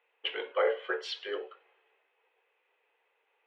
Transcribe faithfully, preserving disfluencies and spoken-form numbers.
By Fritz Spiegel.